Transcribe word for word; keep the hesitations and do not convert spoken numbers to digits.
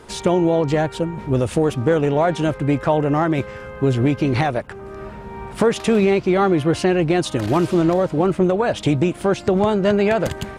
Stonewall Jackson, with a force barely large enough to be called an army, was wreaking havoc. First two Yankee armies were sent against him, one from the north, one from the west. He beat first the one, then the other.